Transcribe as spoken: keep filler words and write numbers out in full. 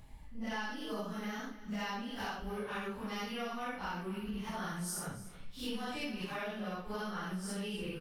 দামী গহনা, দামী কাপোৰ আৰু সোণালী ৰঙৰ পাগুৰি পিন্ধা মানুহজন সিহঁতে বিহাৰত লগ পোৱা মানুহজনেই